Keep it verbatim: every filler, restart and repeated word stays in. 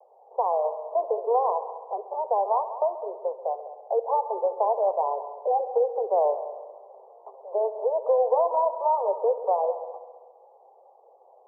Sire, simply drop an anti-lock braking system, a passenger side airbag, and cruise control. This vehicle will last long at this price.